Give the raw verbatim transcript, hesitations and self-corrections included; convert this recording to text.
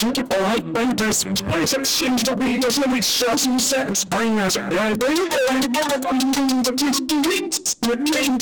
Alright, when this place seems to be just no resource and sense. I know that I think I'm going to do the things